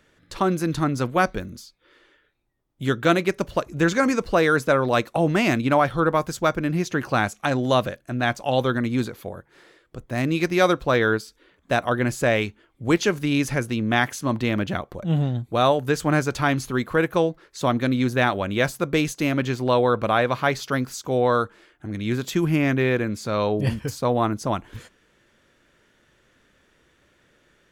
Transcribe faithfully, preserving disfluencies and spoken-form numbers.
tons and tons of weapons, you're going to get the play. There's going to be the players that are like, oh man, you know, I heard about this weapon in history class. I love it. And that's all they're going to use it for. But then you get the other players that are going to say, which of these has the maximum damage output? Mm-hmm. Well, this one has a times three critical, so I'm going to use that one. Yes, the base damage is lower, but I have a high strength score. I'm going to use a two-handed, and so so on and so on.